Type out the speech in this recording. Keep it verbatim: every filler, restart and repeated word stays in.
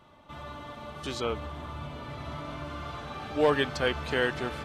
which is a Worgen type character